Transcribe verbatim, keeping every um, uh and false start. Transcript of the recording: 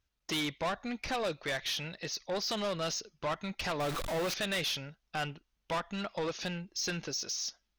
The Barton-Kellogg reaction is also known as Barton-Kellogg olefination and Barton olefin synthesis.